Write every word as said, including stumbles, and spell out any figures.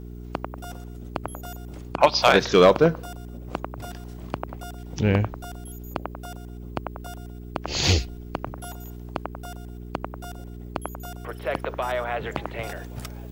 Outside. Are they still out there? Yeah. Protect the biohazard container.